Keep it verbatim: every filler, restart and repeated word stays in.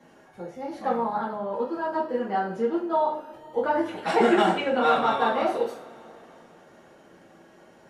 そうですね。しかもあの大人になってるんで、あの自分のお金で買えるっていうのがまたね。